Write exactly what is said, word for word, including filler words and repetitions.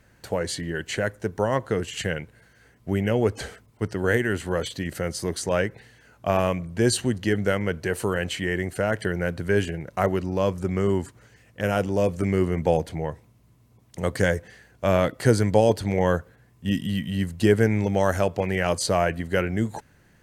twice a year. Check the Broncos' chin. We know what the, what the Raiders' rush defense looks like. Um, this would give them a differentiating factor in that division. I would love the move, and I'd love the move in Baltimore. Okay, because uh, in Baltimore, you, you, you've given Lamar help on the outside. You've got a new